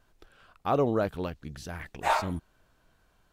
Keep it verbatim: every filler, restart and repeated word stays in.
I don't recollect exactly. Some